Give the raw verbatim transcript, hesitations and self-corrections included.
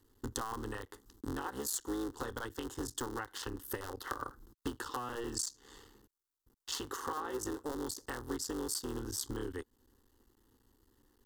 Dominic, not his screenplay, but I think his direction failed her, because she cries in almost every single scene of this movie.